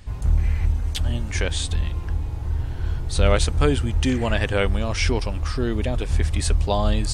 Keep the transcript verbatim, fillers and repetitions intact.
Interesting. So I suppose we do want to head home. We are short on crew. We're down to fifty supplies.